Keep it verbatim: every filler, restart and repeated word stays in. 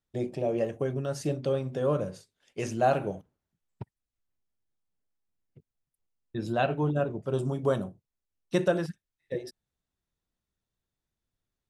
Le clavé al juego unas ciento veinte horas. Es largo, es largo, largo, pero es muy bueno. ¿Qué tal es?